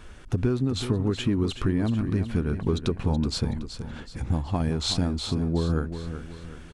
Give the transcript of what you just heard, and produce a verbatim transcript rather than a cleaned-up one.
The business for which he was preeminently fitted was diplomacy, in the highest sense of the word.